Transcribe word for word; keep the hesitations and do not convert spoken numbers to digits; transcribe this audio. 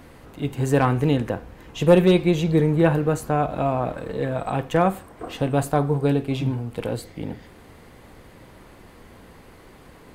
يتهزر عندنا لده شبربي كيجي جرينديا هالبستا عجاف شهالبستا جوه قالك يجي مهم ترأس بينه